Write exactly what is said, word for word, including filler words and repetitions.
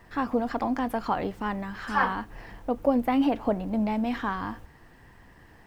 ค่ะคุณลูกค้าต้องการจะขอรีฟันนะคะรบกวนแจ้งเหตุผลนิดนึงได้ไหมคะ